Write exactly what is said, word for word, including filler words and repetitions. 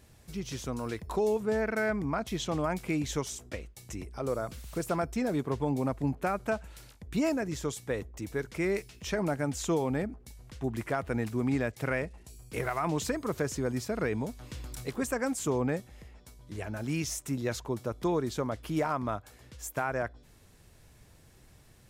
Oggi ci sono le cover, ma ci sono anche i sospetti. Allora, questa mattina vi propongo una puntata piena di sospetti, perché c'è una canzone pubblicata nel duemilatré, eravamo sempre al Festival di Sanremo, e questa canzone, gli analisti, gli ascoltatori, insomma chi ama stare a